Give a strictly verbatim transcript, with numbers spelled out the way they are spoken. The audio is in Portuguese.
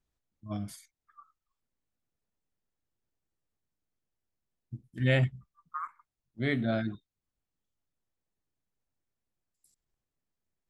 Nossa. É, verdade.